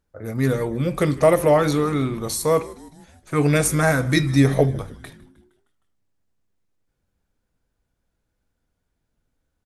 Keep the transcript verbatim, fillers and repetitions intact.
جميلة أوي. وممكن تعرف لو عايز يقول الجسار، في أغنية اسمها بدي حبك.